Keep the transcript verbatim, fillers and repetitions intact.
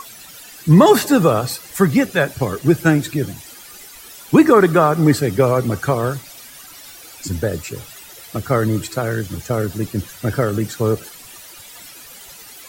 Most of us forget that part with Thanksgiving. We go to God and we say, God, my car is in bad shape. My car needs tires. My tire's leaking. My car leaks oil.